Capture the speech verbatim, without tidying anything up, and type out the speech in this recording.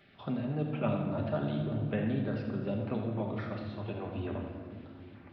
Am Wochenende planen Natalie und Benny das gesamte Obergeschoss zu renovieren.